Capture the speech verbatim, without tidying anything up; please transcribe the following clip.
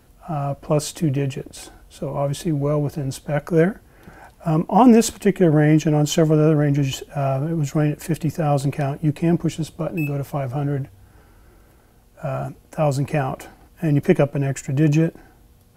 uh, plus two digits. So obviously well within spec there. Um, on this particular range and on several other ranges, uh, it was running at fifty thousand count. You can push this button and go to five hundred thousand uh, count, and you pick up an extra digit.